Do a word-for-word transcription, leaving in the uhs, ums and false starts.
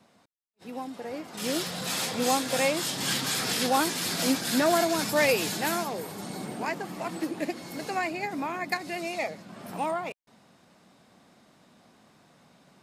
You want brave? You? You want brave? You want? No, I don't want brave. No. Why the fuck do you... Look at my hair, Ma. I got good hair. I'm all right.